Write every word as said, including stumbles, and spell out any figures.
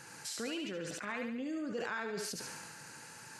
strangers. I knew that I was